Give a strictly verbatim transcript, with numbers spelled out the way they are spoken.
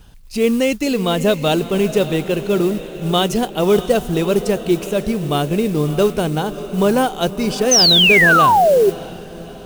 चेन्नईतील माझ्या बालपणीच्या बेकरकडून माझ्या आवडत्या फ्लेवरच्या केकसाठी मागणी नोंदवताना मला अतिशय आनंद झाला.